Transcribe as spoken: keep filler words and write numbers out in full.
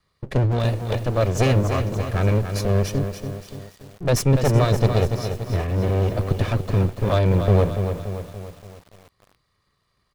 ممكن هو يعتبر زي مراتبك على نت سولوشن، بس مثل ما انت قلت يعني اكو تحكم قوي من هو